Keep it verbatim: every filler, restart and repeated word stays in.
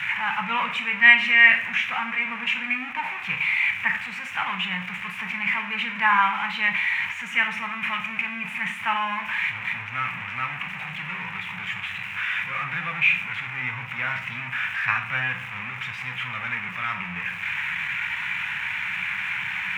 a bylo očividné, že už to Andreji Babišovi není po chuti. Tak co se stalo, že to v podstatě nechal běžet dál a že se s Jaroslavem Faltýnkem nic nestalo? No, možná, možná mu to po chuti bylo ve skutečnosti. Andrej Babiš, respektive jeho P R tým, chápe velmi přesně, co navenek vypadá blbě.